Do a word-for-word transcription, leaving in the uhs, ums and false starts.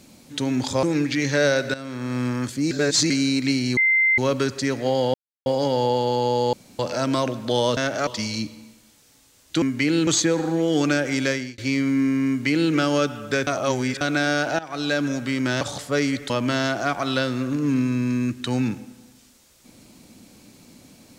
أنتم خرجتم جهادا في سبيلي وابتغاء مرضاتي أنتم بالمسرون إليهم بالمودة أو أنا أعلم بما أخفيت وما أعلنتم